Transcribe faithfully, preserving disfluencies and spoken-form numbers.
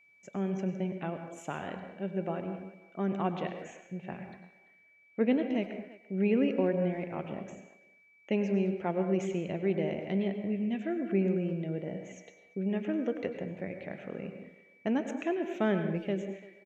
on something outside of the body, on objects, in fact. We're going to pick really ordinary objects, things we probably see every day, and yet we've never really noticed. We've never looked at them very carefully. And that's kind of fun because